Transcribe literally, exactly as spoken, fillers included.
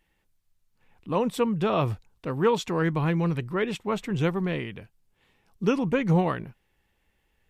Lonesome Dove, the real story behind one of the greatest westerns ever made. Little Bighorn.